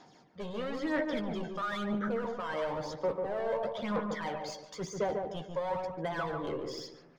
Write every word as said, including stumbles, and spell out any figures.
The user can define profiles for all account types to set default values.